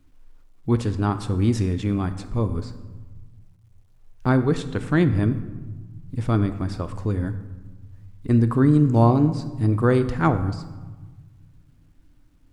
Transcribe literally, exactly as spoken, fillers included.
which is not so easy as you might suppose. I wish to frame him, if I make myself clear, in the green lawns and grey towers